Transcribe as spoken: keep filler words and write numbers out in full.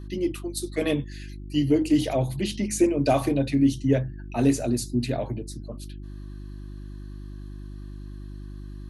Dinge tun zu können, die wirklich auch wichtig sind und dafür natürlich dir alles, alles Gute auch in der Zukunft.